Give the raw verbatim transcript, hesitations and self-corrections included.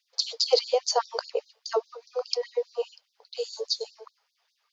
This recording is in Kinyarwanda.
twegereye nsanga ibitabo bimwe na bimwe kuri iyi ngingo